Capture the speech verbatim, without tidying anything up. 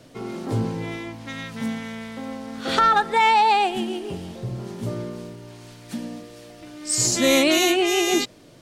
Holiday. Sing.